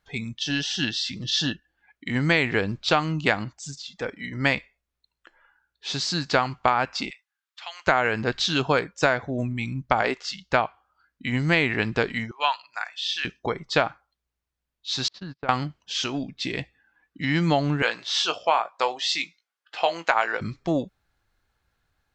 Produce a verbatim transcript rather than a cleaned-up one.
凭知识行事，愚昧人张扬自己的愚昧。十四章八节，通达人的智慧在乎明白己道，愚昧人的愚妄乃是诡诈。十四章十五节，愚蒙人是话都信，通达人不